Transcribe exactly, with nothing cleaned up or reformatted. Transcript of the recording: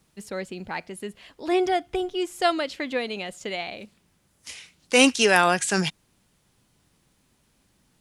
sourcing practices. Linda, thank you so much for joining us today. Thank you, Alex. I'm